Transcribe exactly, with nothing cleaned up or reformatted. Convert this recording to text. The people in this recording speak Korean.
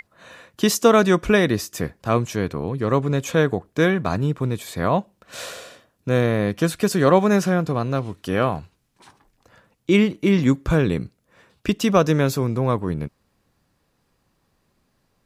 키스 더 라디오 플레이리스트 다음 주에도 여러분의 최애곡들 많이 보내주세요. 네, 계속해서 여러분의 사연 더 만나볼게요. 일일육팔 님, 피티 받으면서 운동하고 있는